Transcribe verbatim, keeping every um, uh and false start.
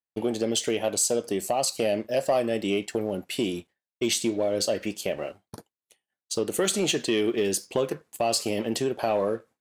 I'm going to demonstrate how to set up the Foscam F I nine eight two one P H D wireless I P camera. So the first thing you should do is plug the Foscam into the power